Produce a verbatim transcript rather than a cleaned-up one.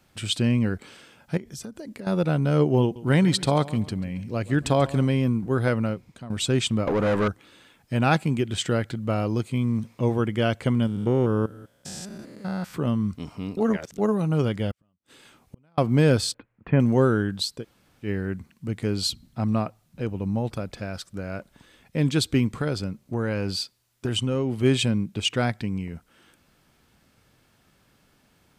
interesting, or hey, is that that guy that I know? Well, Randy's talking to me, like you're talking to me and we're having a conversation about whatever, and I can get distracted by looking over at a guy coming in the door from, mm-hmm. where, do, where do I know that guy from? Well, now I've missed ten words that you shared because I'm not able to multitask that and just being present, whereas there's no vision distracting you.